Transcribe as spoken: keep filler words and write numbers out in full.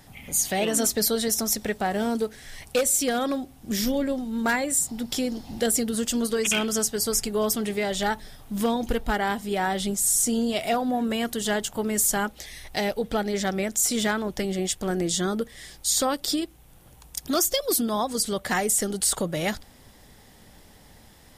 As férias, Sim. as pessoas já estão se preparando. Esse ano, julho, mais do que assim, dos últimos dois anos, as pessoas que gostam de viajar vão preparar viagens. Sim, é o momento já de começar é, o planejamento, se já não tem gente planejando. Só que nós temos novos locais sendo descobertos.